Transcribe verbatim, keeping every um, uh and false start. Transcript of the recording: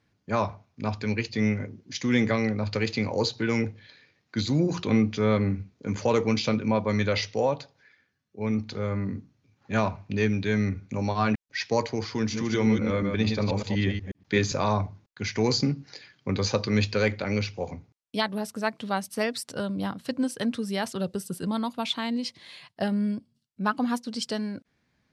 ja, nach dem richtigen Studiengang, nach der richtigen Ausbildung gesucht und ähm, im Vordergrund stand immer bei mir der Sport. Und ähm, ja, neben dem normalen Sporthochschulenstudium äh, bin ich dann auf die B S A gestoßen und das hatte mich direkt angesprochen. Ja, du hast gesagt, du warst selbst ähm, ja, Fitness-Enthusiast oder bist es immer noch wahrscheinlich. Ähm, warum hast du dich denn